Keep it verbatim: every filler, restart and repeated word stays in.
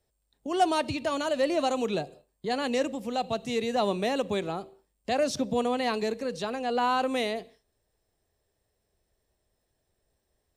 உள்ளே மாட்டிக்கிட்டு அவனால் வெளியே வர முடியல. ஏன்னா நெருப்பு ஃபுல்லாக பற்றி எரியுது. அவன் மேலே போயிடுறான். டெரஸ்க்கு போனவனே அங்கே இருக்கிற ஜனங்க எல்லாருமே